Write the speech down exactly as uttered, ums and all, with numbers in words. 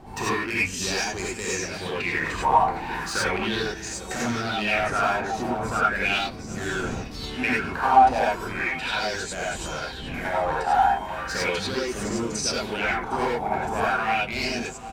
to exactly fit what you're taught. So when you're coming on the outside or pulling something out, you're making contact with your entire spatula all the time. So it's great for moving stuff around quick when it's that hot, and it's